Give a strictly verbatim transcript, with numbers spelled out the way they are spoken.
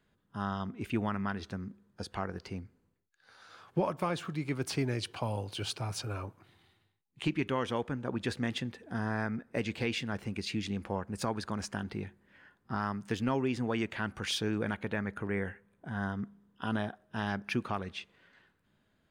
um, if you want to manage them as part of the team. What advice would you give a teenage Paul just starting out? Keep your doors open, that we just mentioned. Um, education, I think, is hugely important. It's always going to stand to you. Um, there's no reason why you can't pursue an academic career um, and a, uh, through college.